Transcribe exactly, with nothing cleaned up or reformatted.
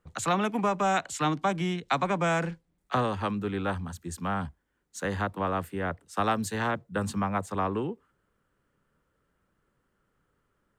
Assalamualaikum Bapak, selamat pagi, apa kabar? Alhamdulillah Mas Bisma, sehat walafiat. Salam sehat dan semangat selalu.